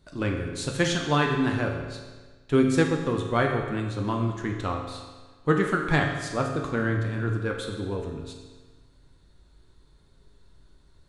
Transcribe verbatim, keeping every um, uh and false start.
lingered, sufficient light in the heavens to exhibit those bright openings among the treetops, where different paths left the clearing to enter the depths of the wilderness.